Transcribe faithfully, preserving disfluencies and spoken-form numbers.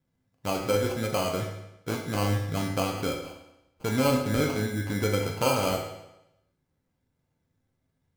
Now that is not other, it's non non doctor. For more information you can visit the call out.